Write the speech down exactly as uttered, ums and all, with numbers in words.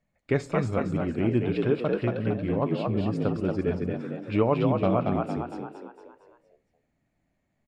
Gestern hörten wir die Rede der stellvertretenden georgischen Ministerpräsidentin Giorgi Baranidze.